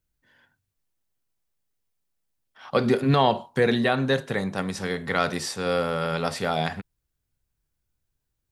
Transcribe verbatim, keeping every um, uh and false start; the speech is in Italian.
Oddio, no, per gli under trenta mi sa che è gratis, eh, la S I A E.